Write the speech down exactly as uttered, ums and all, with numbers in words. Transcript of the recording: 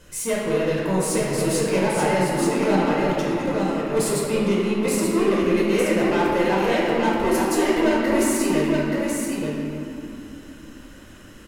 sia quella del consenso che la questo spinge gli investitori a rivedere da parte della Fed una posizione più aggressiva, più aggressiva.